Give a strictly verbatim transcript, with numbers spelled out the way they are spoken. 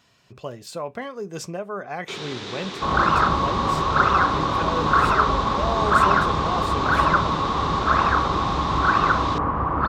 place. So apparently this never actually went into place because all sorts of lawsuits.